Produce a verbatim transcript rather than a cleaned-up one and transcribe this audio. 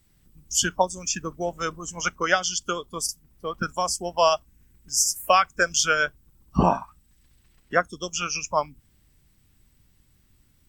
przychodzą ci do głowy, być może kojarzysz to, to, to, te dwa słowa z faktem, że ah, jak to dobrze, że już mam